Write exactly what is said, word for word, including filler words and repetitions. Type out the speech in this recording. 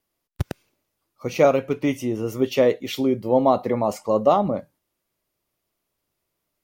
Хоча репетиції зазвичай ішли двома-трьома складами.